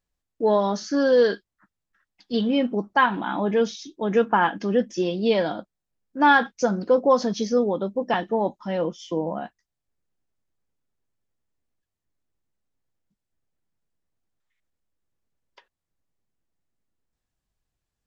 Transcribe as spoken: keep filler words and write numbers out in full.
我是营运不当嘛，我就是我就把我就结业了。那整个过程其实我都不敢跟我朋友说，哎，